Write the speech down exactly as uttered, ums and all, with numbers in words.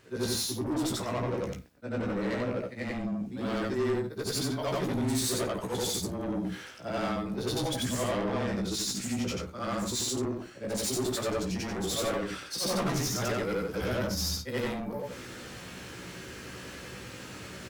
Dus we moeten gaan lukken. En het is een andere music like across the board. Um, there's not too far away, and there's the future. Um, so, and it's all together in general. So, sometimes it's together events. And